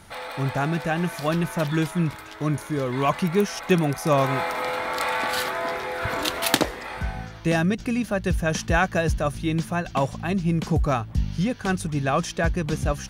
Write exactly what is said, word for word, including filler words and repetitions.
und damit deine Freunde verblüffen und für rockige Stimmung sorgen. Der mitgelieferte Verstärker ist auf jeden Fall auch ein Hingucker. Hier kannst du die Lautstärke bis auf